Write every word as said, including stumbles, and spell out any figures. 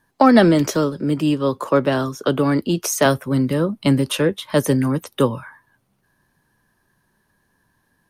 Ornamental medieval corbels adorn each south window, and the church has a north door.